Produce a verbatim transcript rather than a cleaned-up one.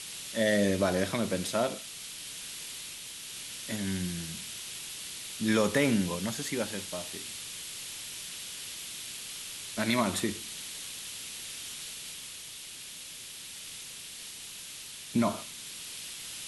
Eh, vale, déjame pensar. Em, lo tengo, no sé si va a ser fácil. Animal, sí. No.